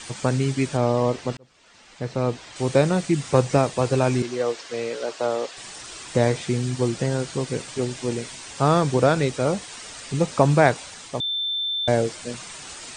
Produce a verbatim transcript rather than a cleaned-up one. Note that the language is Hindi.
फनी भी था और मतलब ऐसा होता है ना कि बदला बदला ले लिया उसने, ऐसा डैशिंग बोलते हैं उसको, जो बोले। हाँ बुरा नहीं था, मतलब कम बैक है उसमें।